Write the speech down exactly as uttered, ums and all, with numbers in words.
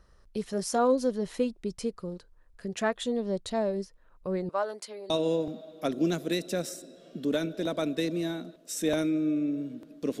If the soles of the feet be tickled, contraction of the toes, or involuntary... Algunas brechas durante la pandemia se han profundizado.